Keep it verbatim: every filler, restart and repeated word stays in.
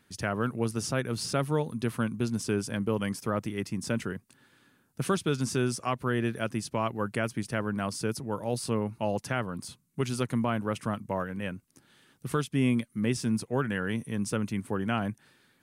Tavern was the site of several different businesses and buildings throughout the eighteenth century. The first businesses operated at the spot where Gadsby's Tavern now sits were also all taverns, which is a combined restaurant, bar, and inn. The first being Mason's Ordinary in seventeen forty-nine,